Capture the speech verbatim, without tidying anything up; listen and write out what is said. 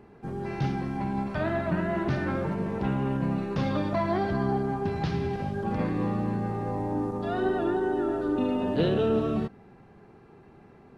Little